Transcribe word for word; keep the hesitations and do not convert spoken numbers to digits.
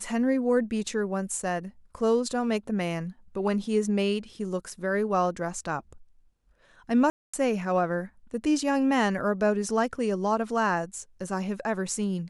Henry Ward Beecher once said, "Clothes don't make the man, but when he is made, he looks very well dressed up." I must say, however, that these young men are about as likely a lot of lads as I have ever seen.